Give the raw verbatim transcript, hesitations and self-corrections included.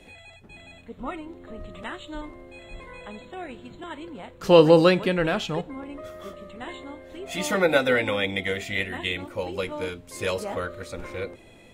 Good morning, Clink International. I'm sorry, he's not in yet. Clink International. Good morning, Clink International. Please. She's from another annoying negotiator game called like the Sales Clerk or some shit.